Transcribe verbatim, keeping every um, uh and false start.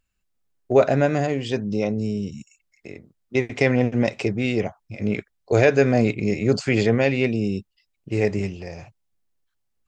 وأمامها يوجد يعني بركة من الماء كبيرة يعني، وهذا ما ي- يضفي جمالية ل- لهذه ال-